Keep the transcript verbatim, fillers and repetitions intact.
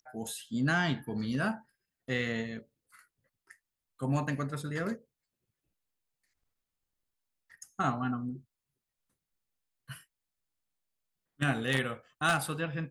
cocina y comida. Eh, ¿Cómo te encuentras el día de hoy? Ah, bueno, me alegro. Ah, sos de Argentina.